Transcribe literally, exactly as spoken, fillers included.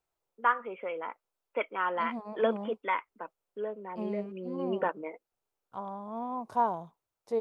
นั่งเฉยๆแล้วเสร็จงานอืแล้วอฮึเริ่มคิดแล้วแบบเรื่องนั้ๆอืนเรื่องนี้แบบมเนี้ย อ๋อค่ะ